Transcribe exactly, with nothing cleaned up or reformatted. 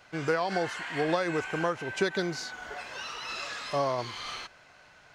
They almost will lay with commercial chickens. Um,